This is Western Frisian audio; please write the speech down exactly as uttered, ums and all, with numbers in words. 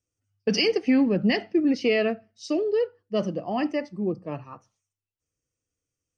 It ynterview wurdt net publisearre sonder dat er de eintekst goedkard hat.